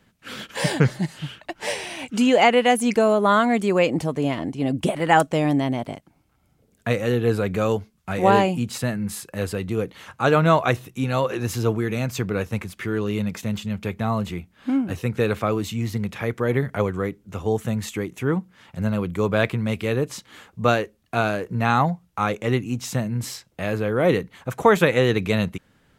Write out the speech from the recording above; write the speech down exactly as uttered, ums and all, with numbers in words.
Do you edit as you go along, or do you wait until the end? You know, get it out there and then edit. I edit as I go. I Why? edit each sentence as I do it. I don't know. I, th- you know, this is a weird answer, but I think it's purely an extension of technology. Hmm. I think that if I was using a typewriter, I would write the whole thing straight through, and then I would go back and make edits. But uh, now I edit each sentence as I write it. Of course, I edit again at the